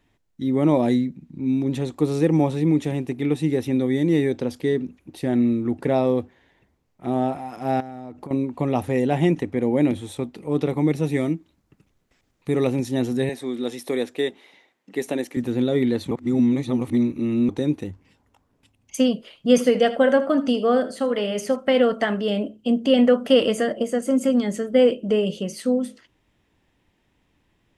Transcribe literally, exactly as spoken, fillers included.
Y bueno, hay muchas cosas hermosas y mucha gente que lo sigue haciendo bien y hay otras que se han lucrado a- a- con, con la fe de la gente. Pero bueno, eso es ot- otra conversación. Pero las enseñanzas de Jesús, las historias que, que están escritas en la Biblia, es un, es un fin potente. Sí, y estoy de acuerdo contigo sobre eso, pero también entiendo que esa- esas enseñanzas de, de Jesús